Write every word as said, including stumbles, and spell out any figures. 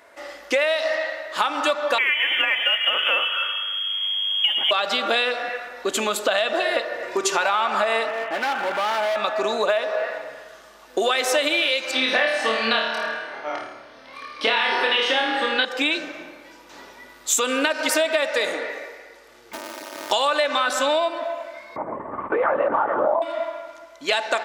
कि हम जो वाजिब है, कुछ मुस्तहब है, कुछ हराम है, है ना, मुबाह है, मकरूह है, वैसे ही एक चीज है सुन्नत। क्या डेफिनेशन सुन्नत की? सुन्नत किसे कहते हैं? कौल मासूम या